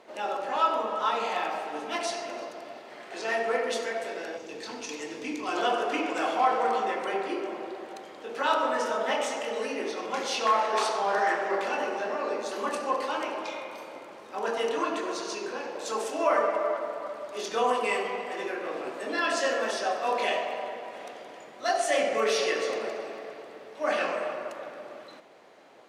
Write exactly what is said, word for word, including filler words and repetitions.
Now, the problem I have with Mexico, because I have great respect for the, the country and the people. I love the people. They're hardworking. They're great people. The problem is the Mexican leaders are much sharper, smarter, and more cunning than our leaders. They're much more cunning. And what they're doing to us is incredible. So Ford is going in, and they're going to build it. And now I said to myself, okay, let's say Bush gets elected, or Hillary.